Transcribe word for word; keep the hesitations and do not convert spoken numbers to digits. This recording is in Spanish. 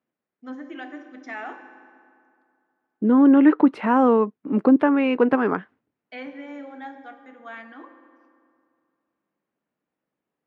No sé si lo has escuchado. No, no lo he escuchado. Mm, cuéntame cuéntame más. Es de un autor peruano